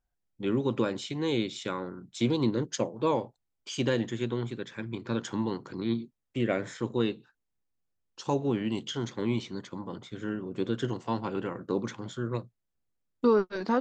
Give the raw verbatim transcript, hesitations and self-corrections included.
你如果短期内想，即便你能找到替代你这些东西的产品，它的成本肯定必然是会超过于你正常运行的成本。其实我觉得这种方法有点儿得不偿失了。对，它